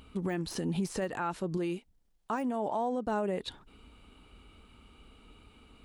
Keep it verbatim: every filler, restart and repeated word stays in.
Remsen, he said affably. I know all about it.